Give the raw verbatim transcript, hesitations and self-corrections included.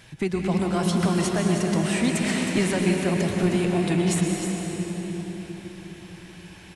Pédopornographique en Espagne était en fuite. Ils avaient été interpellés en deux mille six.